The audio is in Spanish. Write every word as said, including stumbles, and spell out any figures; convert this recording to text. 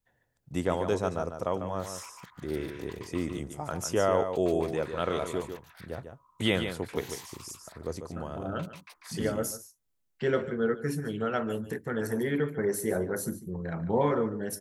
digamos, de sanar traumas de, de, sí, de infancia o de alguna relación, ¿ya? Pienso, pues, es algo así como, ah, sí, digamos que lo primero que se me vino a la mente con ese libro fue sí, algo así como de amor o una